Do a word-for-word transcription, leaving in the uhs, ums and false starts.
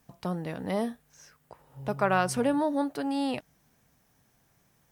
ったんだよね。すごい。だからそれも本当に